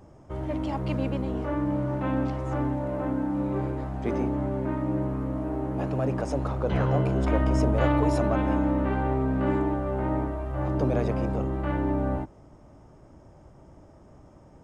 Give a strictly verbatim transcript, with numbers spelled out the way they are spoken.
लड़की आपकी बीवी नहीं है। प्रीति, मैं तुम्हारी कसम खाकर कहता हूँ कि उस लड़की से मेरा कोई संबंध नहीं है। अब तो मेरा यकीन करो।